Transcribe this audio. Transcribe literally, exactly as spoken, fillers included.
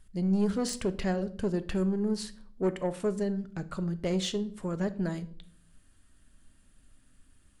The nearest hotel to the terminus would offer them accommodation for that night.